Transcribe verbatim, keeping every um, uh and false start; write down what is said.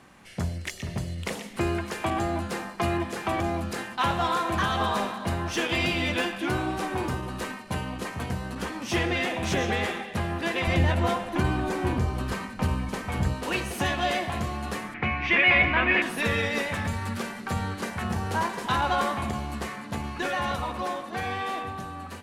Avant, avant, je ris de tout. J'aimais, j'aimais, rêver n'importe où. Oui, c'est vrai, j'aimais m'amuser. Avant de la rencontrer.